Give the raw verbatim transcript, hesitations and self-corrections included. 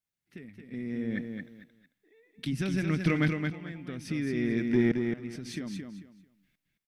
Sí, eh, quizás en nuestro mejor momento así de, de realización.